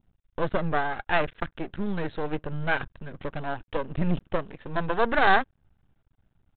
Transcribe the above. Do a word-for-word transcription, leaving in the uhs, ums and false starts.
Och sen bara, nej fuck it, hon har ju sovit en nap nu klockan arton till nitton liksom. Man bara, vad bra.